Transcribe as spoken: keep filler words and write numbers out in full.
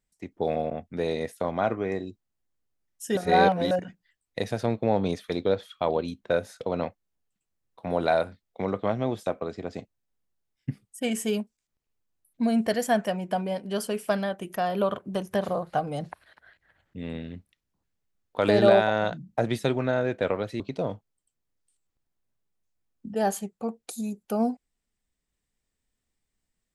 tipo de estado Marvel. Sí, No sé, a ah, mí mira. esas son como mis películas favoritas, o bueno, como la, como lo que más me gusta, por decirlo así. Sí, sí. Muy interesante a mí también. Yo soy fanática del, hor- del terror también. Mm, ¿Cuál es Pero la... ¿Has visto alguna de terror así poquito? de hace poquito,